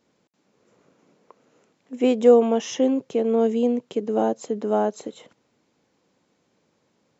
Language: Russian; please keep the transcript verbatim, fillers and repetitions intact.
видео машинки новинки двадцать двадцать